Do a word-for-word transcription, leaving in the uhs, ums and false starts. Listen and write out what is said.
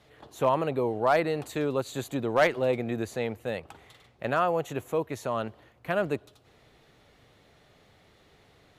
So I'm going to go right into, let's just do the right leg and do the same thing. And now I want you to focus on kind of the